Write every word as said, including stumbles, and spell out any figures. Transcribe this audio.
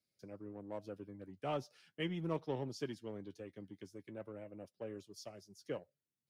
and everyone loves everything that he does. Maybe even Oklahoma City's willing to take him because they can never have enough players with size and skill.